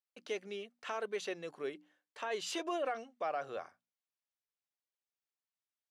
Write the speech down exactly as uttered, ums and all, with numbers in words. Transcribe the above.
केकनि थार बेसेननिख्रुइ थाइसेबो रां बारा होआ।